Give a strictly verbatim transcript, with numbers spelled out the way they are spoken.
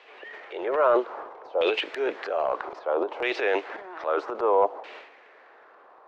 In you run. Throw the good dog. Throw the treat in. Close the door.